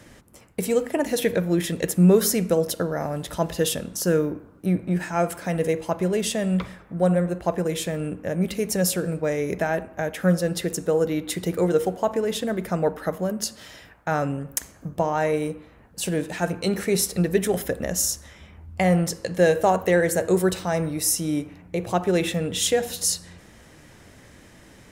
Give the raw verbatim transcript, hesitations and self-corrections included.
If you look at kind of the history of evolution, it's mostly built around competition. So you, you have kind of a population, one member of the population uh, mutates in a certain way that uh, turns into its ability to take over the full population or become more prevalent um, by sort of having increased individual fitness. And the thought there is that over time you see a population shift